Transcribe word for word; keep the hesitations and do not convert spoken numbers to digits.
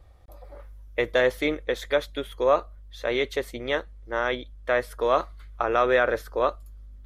Eta ezin eskastuzkoa, saihetsezina, nahitaezkoa, halabeharrezkoa.